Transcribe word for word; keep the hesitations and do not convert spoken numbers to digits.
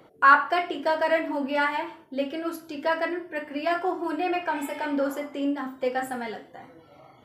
आपका टीकाकरण हो गया है, लेकिन उस टीकाकरण प्रक्रिया को होने में कम से कम दो से तीन हफ्ते का समय लगता है।